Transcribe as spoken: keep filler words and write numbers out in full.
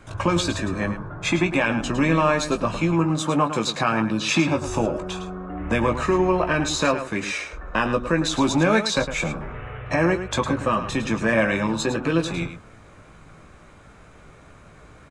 Closer to him, she began to realize that the humans were not as kind as she had thought. They were cruel and selfish, and the prince was no exception. Eric took advantage of Ariel's inability